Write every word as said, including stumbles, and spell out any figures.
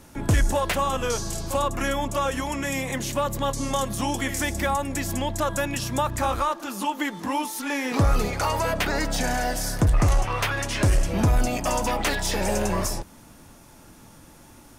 Die Portale, Fabre und Ayuni, im schwarzmatten Mansuri. Ficke Andis Mutter, denn ich mag Karate so wie Bruce Lee. Money over bitches, money over bitches.